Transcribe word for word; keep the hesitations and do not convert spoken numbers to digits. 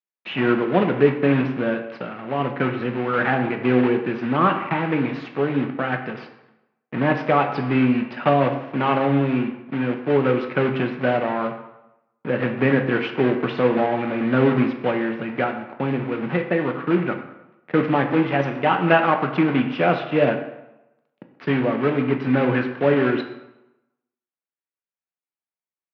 year, but one of the big things that uh, a lot of coaches everywhere are having to deal with is not having a spring practice. And that's got to be tough, not only, you know, for those coaches that are that have been at their school for so long and they know these players, they've gotten acquainted with them. Hey, they recruit them. Coach Mike Leach hasn't gotten that opportunity just yet to uh, really get to know his players